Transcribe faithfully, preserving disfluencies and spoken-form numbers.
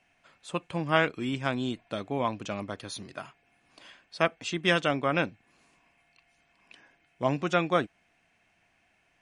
소통할 의향이 있다고 왕 부장은 밝혔습니다. 시비하 장관은 왕 부장과